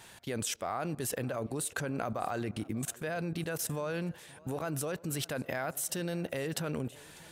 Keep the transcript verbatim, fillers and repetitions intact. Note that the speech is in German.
Jens Spahn, bis Ende August können aber alle geimpft werden, die das wollen. Woran sollten sich dann Ärztinnen, Eltern und